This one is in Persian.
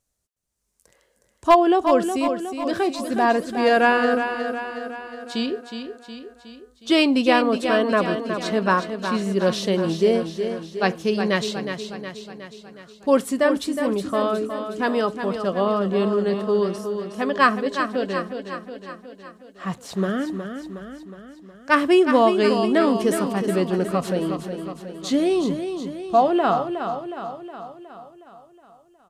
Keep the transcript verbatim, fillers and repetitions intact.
پائولا پرسید میخوای چیزی برات بیارم؟ چی؟ جین دیگر مطمئن نبود که چه وقت چیزی را شنیده و کی نشنیده. پرسیدم چیزی میخوای؟ کمی آب پرتقال یا نون توست؟ کمی قهوه چطوره؟ حتما قهوه واقعی، نه اون کثافت بدون کافئین. جین، پائولا